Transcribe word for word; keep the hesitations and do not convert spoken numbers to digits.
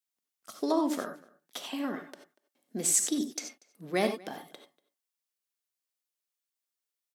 clover, carob, mesquite, redbud.